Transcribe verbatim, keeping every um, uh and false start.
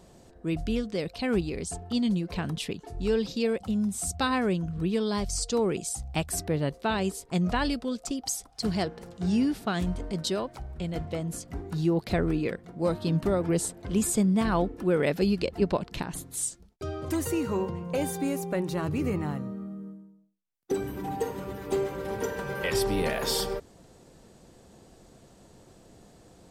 rebuild their careers in a new country. You'll hear inspiring real-life stories, expert advice, and valuable tips to help you find a job and advance your career. Work in progress. Listen now wherever you get your podcasts. ਤੁਸੀਂ ਹੋ S B S Punjabi ਦੇ ਨਾਲ। S B S